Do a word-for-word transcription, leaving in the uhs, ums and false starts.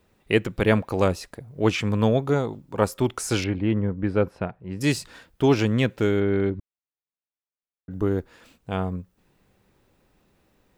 Это прям классика. Очень много растут, к сожалению, без отца. И здесь тоже нет, э, как бы, ам